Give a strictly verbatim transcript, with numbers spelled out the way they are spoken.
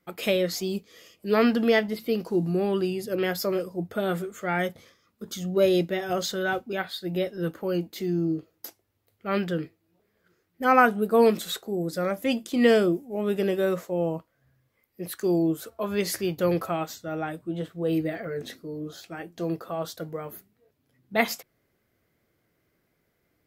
K F C. In London, we have this thing called Morley's, and we have something called Perfect Fries, which is way better, so that we have to get to the point to London. Now, lads, we're going to schools, and I think you know what we're going to go for in schools. Obviously, Doncaster, like, we're just way better in schools. Like, Doncaster, bruv. Best.